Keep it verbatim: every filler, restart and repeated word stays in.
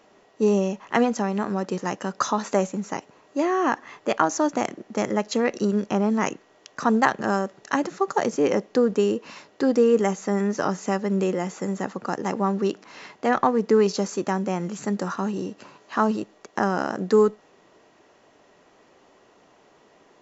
yeah I mean sorry not module like a course that is inside ya they outsource that that lecturer in and then like conduct a I forgot is it a two day two day lessons or seven day lessons I forgot like one week then all we do is just sit down there and listen to how he how he uh do